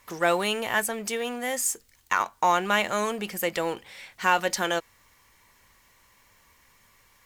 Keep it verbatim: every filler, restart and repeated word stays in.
growing as I'm doing this out on my own because I don't have a ton of